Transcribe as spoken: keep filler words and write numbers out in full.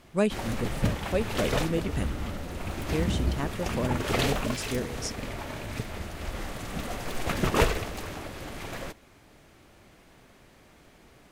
Right, my good friend, quite right, you may depend on it. Here she tapped her forehead and looked mysterious.